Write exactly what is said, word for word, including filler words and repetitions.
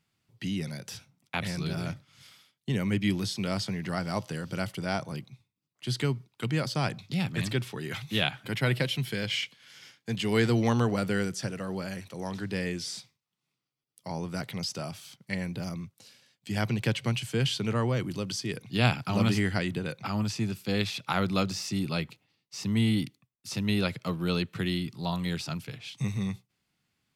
be in it. Absolutely. And, uh, you know, maybe you listen to us on your drive out there, but after that, like, just go go be outside. Yeah, man. It's good for you. Yeah. Go try to catch some fish. Enjoy the warmer weather that's headed our way, the longer days, all of that kind of stuff. And um, if you happen to catch a bunch of fish, send it our way. We'd love to see it. Yeah. I'd love to hear how you did it. I want to see the fish. I would love to see, like, send me, send me like, a really pretty long ear sunfish. Mm-hmm.